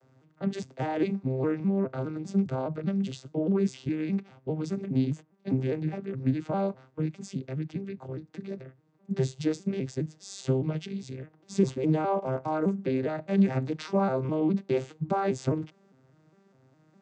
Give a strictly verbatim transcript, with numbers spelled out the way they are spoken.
I'm just adding more and more elements on top, and I'm just always hearing what was underneath. And then you have your MIDI file where you can see everything recorded together. This just makes it so much easier. Since we now are out of beta and you have the trial mode, if by some